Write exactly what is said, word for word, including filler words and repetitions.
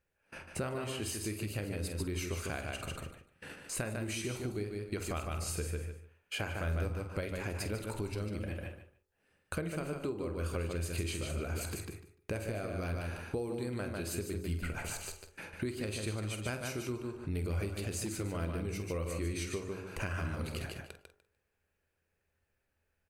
زمانش رسیده که کمی از پولش رو خرج کنه. سندویچی خوبه یا فرانسه؟ شهروندا برای تعطیلات کجا میرن؟ کانی فقط دو بار به خارج از کشور رفته. دفعه اول با اردوی مدرسه به دیپ رفت. روی کشتی حالش بد شد و نگاه‌های کثیف معلم جغرافیاییش رو تحمل کرد.